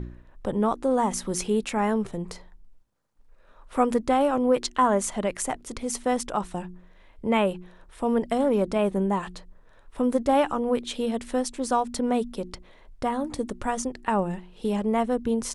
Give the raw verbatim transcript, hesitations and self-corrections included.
but not the less was he triumphant. From the day on which Alice had accepted his first offer, nay, from an earlier day than that, from the day on which he had first resolved to make it, down to the present hour, he had never been